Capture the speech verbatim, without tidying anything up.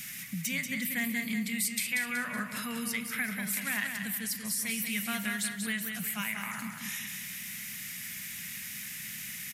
Did the defendant induce terror or pose a credible threat to the physical safety of others with a firearm?